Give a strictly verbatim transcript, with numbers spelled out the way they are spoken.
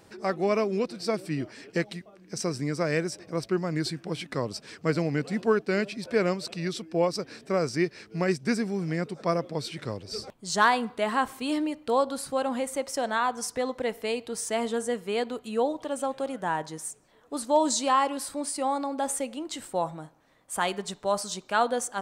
Agora, um outro desafio é que essas linhas aéreas elas permaneçam em Poços de Caldas. Mas é um momento importante e esperamos que isso possa trazer mais desenvolvimento para Poços de Caldas. Já em Terra Firme, todos foram recepcionados pelo prefeito Sérgio Azevedo e outras autoridades. Os voos diários funcionam da seguinte forma: saída de Poços de Caldas